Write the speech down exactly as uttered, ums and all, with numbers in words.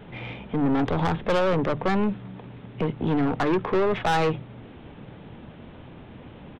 in the mental hospital in Brooklyn. Is, you know, are you cool if I